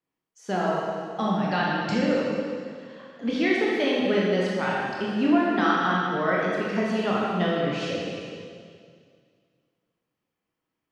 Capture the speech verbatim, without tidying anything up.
So, oh my god, me too. Here's the thing with this product, if you are not on board, it's because you don't know your shape.